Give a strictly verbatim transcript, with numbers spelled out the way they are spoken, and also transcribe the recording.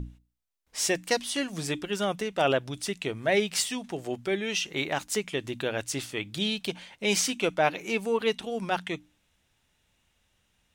Cette capsule vous est présentée par la boutique Maixu pour vos peluches et articles décoratifs geek, ainsi que par Evo Retro, marque